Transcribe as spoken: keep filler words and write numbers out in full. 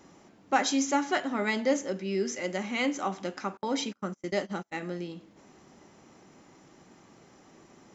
but she suffered horrendous abuse at the hands of the couple she considered her family